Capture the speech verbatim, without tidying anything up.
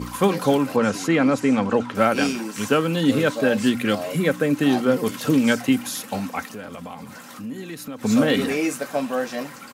Full koll på den senaste inom rockvärlden. Utöver nyheter dyker upp heta intervjuer och tunga tips om aktuella band. Ni lyssnar på mig.